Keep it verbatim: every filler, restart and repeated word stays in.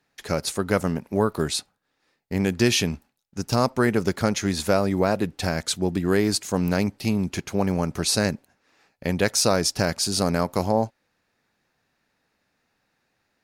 cuts for government workers. In addition, the top rate of the country's value-added tax will be raised from nineteen to twenty-one percent, and excise taxes on alcohol